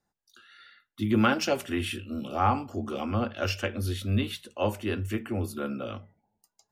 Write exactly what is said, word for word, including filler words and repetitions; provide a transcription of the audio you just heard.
Die gemeinschaftlichen Rahmenprogramme erstrecken sich nicht auf die Entwicklungsländer.